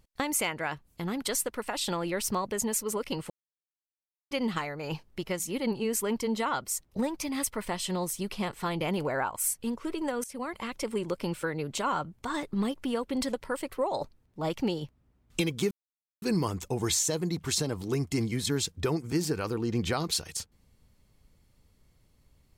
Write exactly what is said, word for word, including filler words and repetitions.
I'm Sandra, and I'm just the professional your small business was looking for. Didn't hire me because you didn't use LinkedIn Jobs. LinkedIn has professionals you can't find anywhere else, including those who aren't actively looking for a new job but might be open to the perfect role, like me. In a given month, over seventy percent of LinkedIn users don't visit other leading job sites.